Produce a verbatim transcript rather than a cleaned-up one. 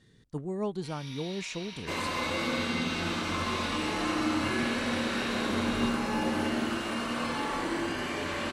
The world is on your shoulders.